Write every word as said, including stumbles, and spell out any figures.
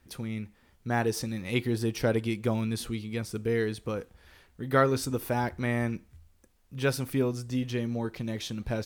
between Madison and Akers they try to get going this week against the Bears. But regardless of the fact, man, Justin Fields' D J Moore connection the past